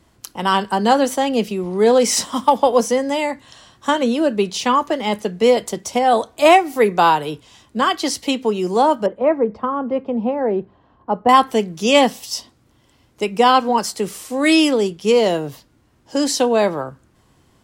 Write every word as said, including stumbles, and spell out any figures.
And I, another thing, if you really saw what was in there, honey, you would be chomping at the bit to tell everybody, not just people you love, but every Tom, Dick, and Harry about the gift that God wants to freely give whosoever.